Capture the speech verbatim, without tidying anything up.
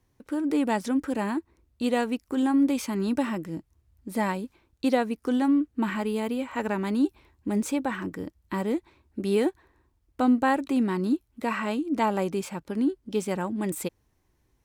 बेफोर दैबाज्रुमफोरा इराविकुलम दैसानि बाहागो, जाय इराविकुलम माहारियारि हाग्रामानि मोनसे बाहागो आरो बेयो पम्बार दैमानि गाहाय दालाय दैसाफोरनि गेजेराव मोनसे।